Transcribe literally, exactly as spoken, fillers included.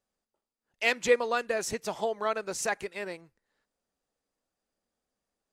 M J Melendez hits a home run in the second inning.